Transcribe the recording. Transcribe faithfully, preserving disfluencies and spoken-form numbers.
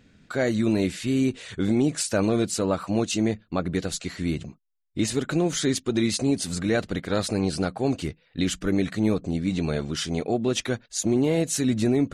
Кай юные феи вмиг становятся лохмотьями макбетовских ведьм. И сверкнувший из-под ресниц взгляд прекрасной незнакомки, лишь промелькнет невидимое в вышине облачко, сменяется ледяным